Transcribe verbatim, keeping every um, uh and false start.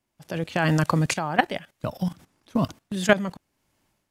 att Ukraina kommer klara det? Ja, tror jag. Du tror att man